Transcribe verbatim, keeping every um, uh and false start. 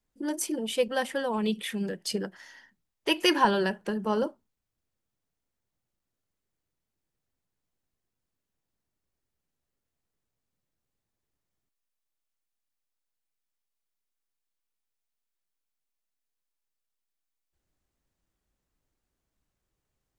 গুলো ছিল সেগুলো আসলে অনেক সুন্দর ছিল, দেখতে ভালো লাগতো, বলো।